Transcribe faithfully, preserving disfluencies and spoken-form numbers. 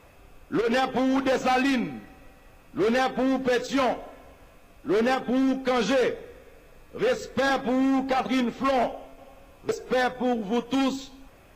L'honneur pour vous Dessalines, l'honneur pour vous Pétion, l'honneur pour vous Cangé, respect pour vous Catherine Flon, respect pour vous tous,